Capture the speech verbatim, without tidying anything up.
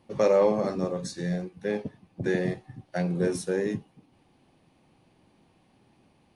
Parados al noroccidente de Anglesey.